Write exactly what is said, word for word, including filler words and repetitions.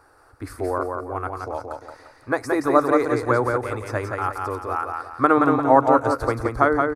before one o'clock. Next day delivery as well for any time after that. Minimum order is twenty pounds.